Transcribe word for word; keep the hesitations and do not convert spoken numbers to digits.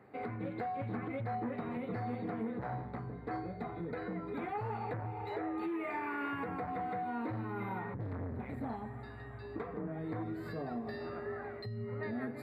Saiso